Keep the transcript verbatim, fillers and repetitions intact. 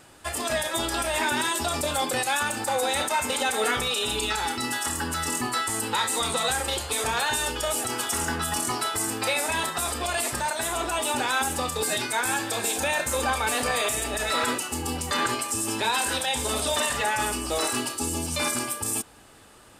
A consolar mis quebrantos, quebrantos por estar lejos añorando tus encantos y ver tus amaneceres. Casi me consume el llanto.